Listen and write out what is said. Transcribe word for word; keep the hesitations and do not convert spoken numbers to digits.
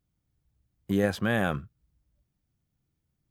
Yes, ma'am.